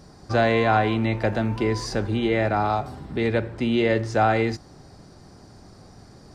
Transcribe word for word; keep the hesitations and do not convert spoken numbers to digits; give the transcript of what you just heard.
ज़ाए आईने कदम के सभी एरा बेरब्ती अज्जाए